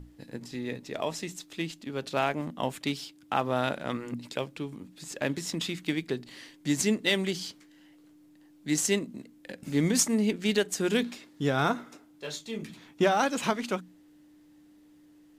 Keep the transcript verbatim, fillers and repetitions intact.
die, die Aufsichtspflicht übertragen auf dich, aber ähm, ich glaube, du bist ein bisschen schief gewickelt. Wir sind nämlich, wir sind, wir müssen wieder zurück. Ja. Das stimmt. Ja, das habe ich doch